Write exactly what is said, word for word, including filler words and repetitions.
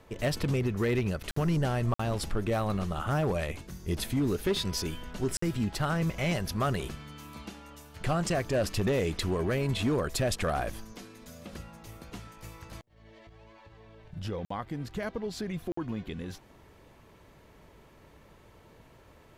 estimated rating of twenty-nine miles per gallon on the highway, its fuel efficiency will save you time and money. Contact us today to arrange your test drive. Joe Machens Capital City Ford Lincoln is